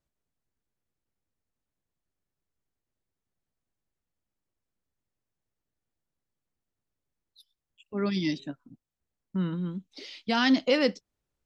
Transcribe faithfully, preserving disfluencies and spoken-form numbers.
Sorun yaşadım. Hı hı. Yani evet,